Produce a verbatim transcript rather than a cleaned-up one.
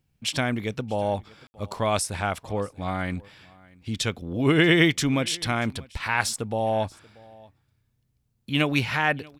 time to get the ball across the half-court line. He took way too much time to pass the ball. You know, we had